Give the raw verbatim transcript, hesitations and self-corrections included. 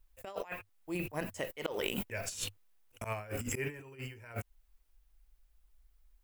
it felt like we went to Italy. Yes. Uh, in Italy, you have